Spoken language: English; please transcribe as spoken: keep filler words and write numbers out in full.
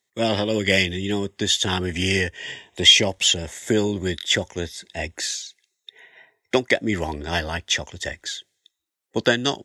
Well, hello again. You know, at this time of year, the shops are filled with chocolate eggs. Don't get me wrong, I like chocolate eggs. But they're not